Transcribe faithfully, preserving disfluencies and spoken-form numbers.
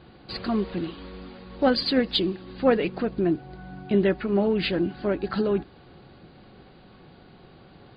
company while searching for the equipment in their promotion for ecological